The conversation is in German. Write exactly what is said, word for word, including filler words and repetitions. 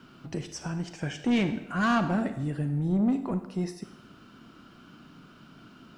dich zwar nicht verstehen, aber ihre Mimik und Gestik